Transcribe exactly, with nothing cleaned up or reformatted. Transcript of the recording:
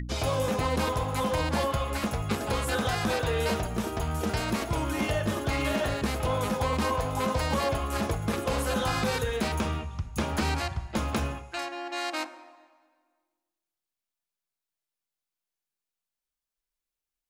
Oh, oh, oh, oh, oh, faut se rappeler. Oublier d'oublier. Oh, oh, oh, oh, oh, faut se rappeler.